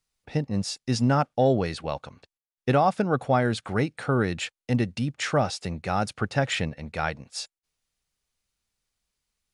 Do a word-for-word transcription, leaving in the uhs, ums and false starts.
Repentance is not always welcomed. It often requires great courage and a deep trust in God's protection and guidance.